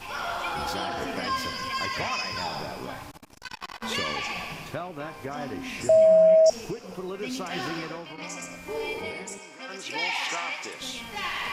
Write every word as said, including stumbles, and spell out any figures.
Exactly. Thanks. I thought I had that right. So tell that guy to shit. Quit politicizing it over. Guns won't stop this.